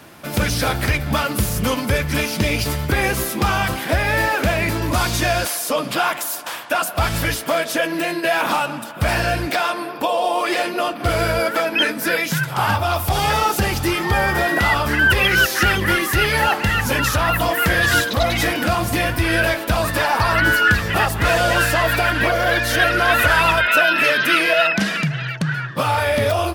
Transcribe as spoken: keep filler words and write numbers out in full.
Frischer kriegt man's nun wirklich nicht. Bismarck, Hering, Matjes und Lachs, das Backfischbrötchen in der Hand, Wellen, Gambojen und Möwen in Sicht. Aber Vorsicht, die Möwen haben dich im Visier, sind scharf auf Fischbrötchen, klaust dir direkt aus der Hand. Pass bloß auf dein Brötchen, auf raten wir dir. Bei uns